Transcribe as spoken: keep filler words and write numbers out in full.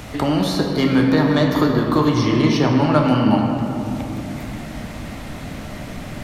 Réponse et me permettre de corriger légèrement l'amendement.